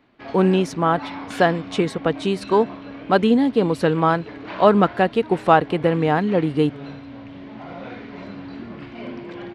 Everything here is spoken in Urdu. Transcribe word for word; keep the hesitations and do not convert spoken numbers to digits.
انیس مارچ سن چھ سو پچیس کو مدینہ کے مسلمان اور مکہ کے کفار کے درمیان لڑی گئی۔